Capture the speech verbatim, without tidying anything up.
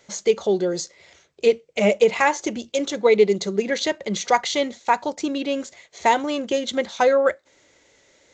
stakeholders. It, it has to be integrated into leadership, instruction, faculty meetings, family engagement, higher